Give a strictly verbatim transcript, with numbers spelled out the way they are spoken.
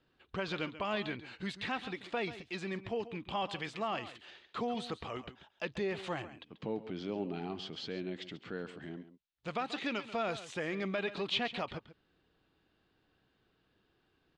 President Biden, whose Catholic faith is an important part of his life, calls the Pope a dear friend. The Pope is ill now, so say an extra prayer for him. The Vatican at first saying a medical checkup